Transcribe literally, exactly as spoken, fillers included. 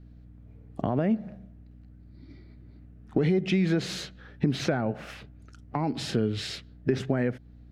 Are they? Well, here Jesus himself answers this way of